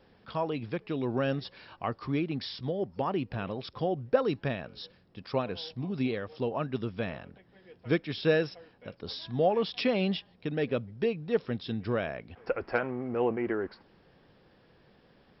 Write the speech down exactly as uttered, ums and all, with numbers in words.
colleague Victor Lorenz are creating small body panels called belly pads to try to smooth the airflow under the van. Victor says that the smallest change can make a big difference in drag. A ten millimeter